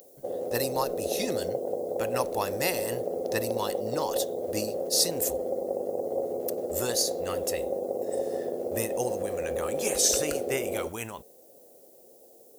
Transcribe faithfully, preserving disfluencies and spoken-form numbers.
that he might be human, but not by man, that he might not be sinful. Verse nineteen. Then all the women are going, yes, see, there you go, we're not